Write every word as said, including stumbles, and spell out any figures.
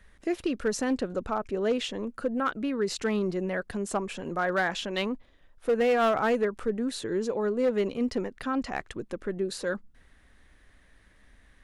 Fifty percent of the population could not be restrained in their consumption by rationing, for they are either producers or live in intimate contact with the producer.